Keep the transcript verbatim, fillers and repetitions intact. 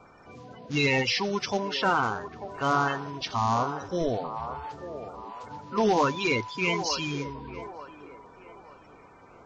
野书冲扇肝肠祸，落叶天心